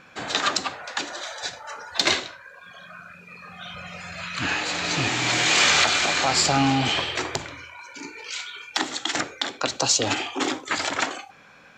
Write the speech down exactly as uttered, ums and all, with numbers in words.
Pasang kertas ya.